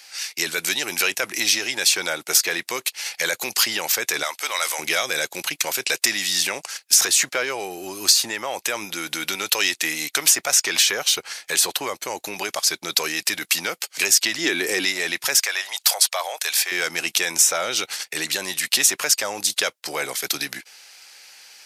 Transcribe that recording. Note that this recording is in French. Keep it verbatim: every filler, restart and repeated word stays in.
Et elle va devenir une véritable égérie nationale, parce qu'à l'époque, elle a compris, en fait, elle est un peu dans l'avant-garde, elle a compris qu'en fait, la télévision serait supérieure au, au cinéma en termes de, de, de notoriété. Et comme c'est pas ce qu'elle cherche, elle se retrouve un peu encombrée par cette notoriété de pin-up. Grace Kelly, elle, elle, est, elle est presque à la limite transparente, elle fait américaine sage, elle est bien éduquée, c'est presque un handicap pour elle, en fait, au début.